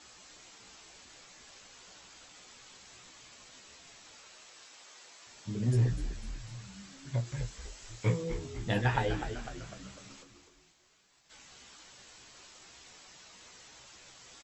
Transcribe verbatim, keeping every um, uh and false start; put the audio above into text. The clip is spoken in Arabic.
يعني ده حقيقي.